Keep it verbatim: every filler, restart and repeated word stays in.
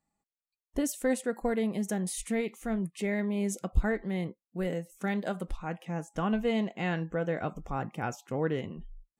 This first recording is done straight from Jeremy's apartment with friend of the podcast Donovan and brother of the podcast Jordan.